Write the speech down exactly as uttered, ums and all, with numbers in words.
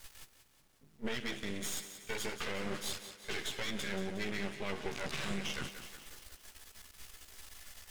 maybe these desert birds could explain to him the meaning of life without ownership.